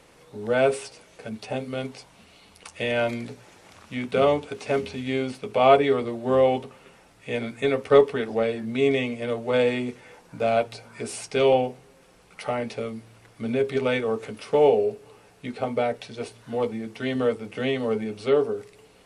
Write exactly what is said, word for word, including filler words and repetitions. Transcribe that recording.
rest, contentment, and you don't attempt to use the body or the world in an inappropriate way, meaning in a way that is still trying to manipulate or control. You come back to just more the dreamer of the dream or the observer.